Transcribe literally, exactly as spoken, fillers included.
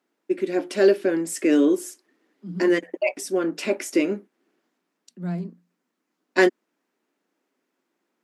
we could have telephone skills, mm-hmm. and then the next one, texting. Right. And